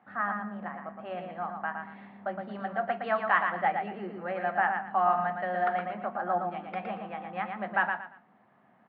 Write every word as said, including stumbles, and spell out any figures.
ภาพมีหลายประเภทนึกออกปะบางทีมันก็ไปเกี่ยวกาดมาจากที่อื่นเว้ยแล้วแบบพอมาเจออะไรไม่สบอารมณ์อย่างเงี้ยอย่างอย่างเงี้ยเหมือนแบบ